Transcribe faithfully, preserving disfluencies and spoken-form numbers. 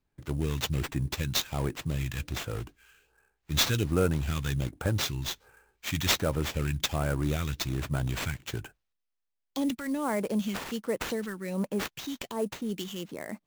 the world's most intense How It's Made episode. Instead of learning how they make pencils, she discovers her entire reality is manufactured. And Bernard in his secret server room is peak I T behavior.